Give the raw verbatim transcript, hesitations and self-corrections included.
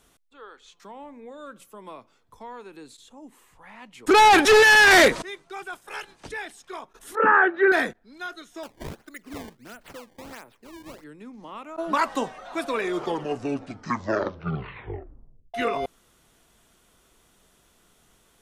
Those are strong words from a car that is so fragile. Fragile! Che cosa, Francesco? Fragile! Nato sotto mi grumo. Not so fast. What is that, your new motto? Matto! Questo è il tomo volto che va. Chiulo.